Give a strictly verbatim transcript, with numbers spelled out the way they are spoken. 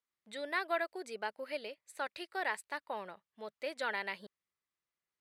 ଜୁନାଗଡ଼କୁ ଯିବାକୁ ହେଲେ ସଠିକ ରାସ୍ତା କ'ଣ ମୋତେ ଜଣାନାହିଁ ।